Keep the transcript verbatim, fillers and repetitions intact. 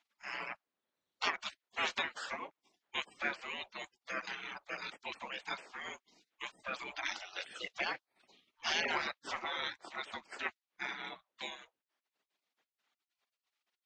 Plus d'enfants, nous faisons donc de la sponsorisation, nous faisons de la publicité, et tu vas sentir ton